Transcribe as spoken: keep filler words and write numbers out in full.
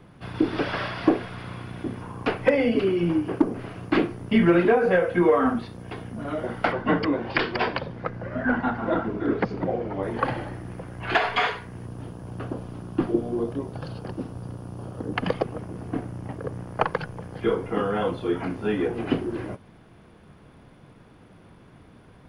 Hey! He really does have two arms. Joe, turn around so you can see you.